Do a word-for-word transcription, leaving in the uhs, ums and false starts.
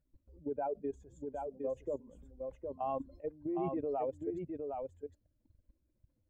without this without the Welsh government. The Welsh government, um, it really um, did allow us to really did allow us to.